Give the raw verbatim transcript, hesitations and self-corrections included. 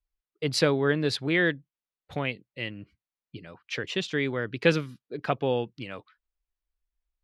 and so we're in this weird point in, you know, church history where because of a couple, you know,